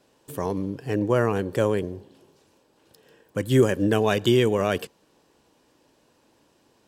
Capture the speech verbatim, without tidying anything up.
from and where I'm going. But you have no idea where I